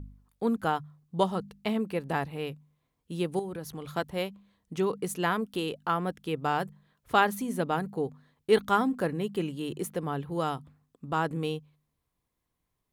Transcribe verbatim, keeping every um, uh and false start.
उनका बहुत अहम किरदार है। ये वो रस्मुल ख़त है जो इस्लाम के आमद के बाद फ़ारसी ज़बान को इरक़ाम करने के लिए इस्तेमाल हुआ। बाद में